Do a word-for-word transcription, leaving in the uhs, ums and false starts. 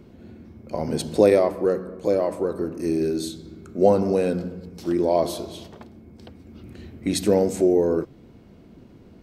Um, his playoff rec- playoff record is one win, three losses. He's thrown for